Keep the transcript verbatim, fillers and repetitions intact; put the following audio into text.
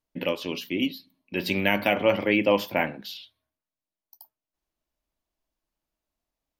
Entre els seus fills, designà Carles rei dels francs.